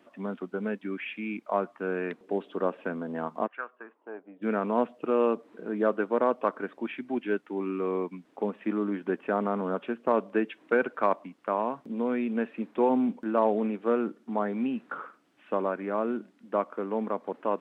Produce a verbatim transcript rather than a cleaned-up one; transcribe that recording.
Sortimentul de mediu și alte posturi asemenea. Aceasta este viziunea noastră. E adevărat, a crescut și bugetul Consiliului Județean anul acesta, deci per capita noi ne situăm la un nivel mai mic salarial dacă luăm raportat